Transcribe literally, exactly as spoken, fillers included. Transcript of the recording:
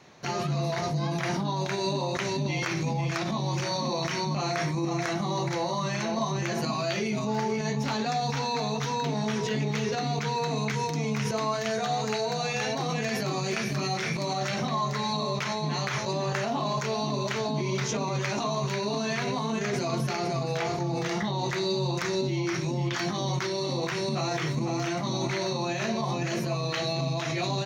دیوونه ها و پروونه ها و امان زای خون طلا و موج گدا و میزایرا و امان زای فقاره ها و نخاره ها و بیچاره ها و امان رضا سرخونه ها و دیوونه ها و پروونه ها و امان رضا